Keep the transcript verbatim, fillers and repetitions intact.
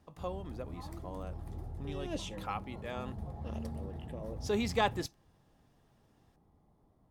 a poem? Is that what you used to call that? When you, like, yeah, sure. copy it down? I don't know what you call it. So he's got this